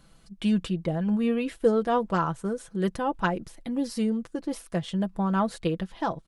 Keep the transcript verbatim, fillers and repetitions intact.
Duty done, we refilled our glasses, lit our pipes, and resumed the discussion upon our state of health.